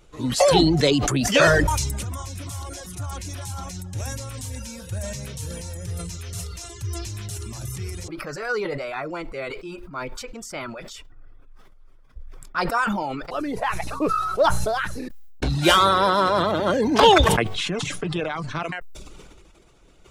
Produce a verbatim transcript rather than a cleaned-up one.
whose team they preferred. Because earlier today, I went there to eat my chicken sandwich. I got home. Let me have it. Yawn. I just figured out how to...